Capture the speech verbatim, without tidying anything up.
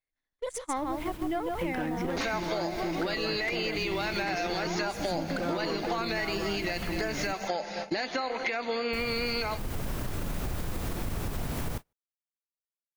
Tom have no parents. والليل وما وسق والقمر إذا اتسق لتركبن